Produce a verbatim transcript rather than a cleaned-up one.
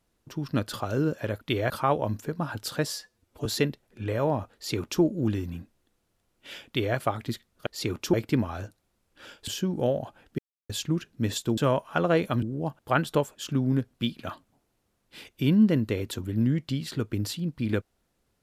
to tusind og tredive er der det er krav om femoghalvtreds procent lavere C O to udledning. Det er faktisk C O to rigtig meget. Syv år vil være slut med store, så allerede om uger brændstofslugende biler. Inden den dato vil nye diesel- og benzinbiler